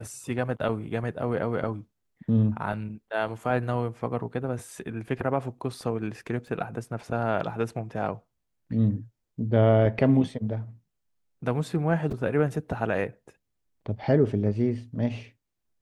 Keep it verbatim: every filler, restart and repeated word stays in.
بس جامد قوي، جامد قوي قوي قوي. امم. عن مفاعل نووي انفجر وكده، بس الفكرة بقى في القصة والسكريبت، الأحداث نفسها، الأحداث ممتعة أوي. امم. ده كام موسم ده؟ ده موسم واحد وتقريبا ست حلقات. طب حلو، في اللذيذ، ماشي.